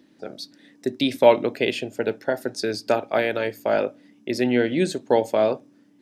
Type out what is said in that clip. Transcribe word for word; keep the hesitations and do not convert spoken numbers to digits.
The default location for the preferences dot ini file is in your user profile